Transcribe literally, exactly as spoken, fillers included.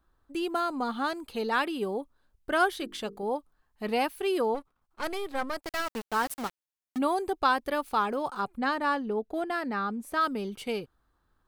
યાદીમાં મહાન ખેલાડીઓ, પ્રશિક્ષકો, રેફરીઓ અને રમતના વિકાસમાં નોંધપાત્ર ફાળો આપનારા લોકોના નામ સામેલ છે.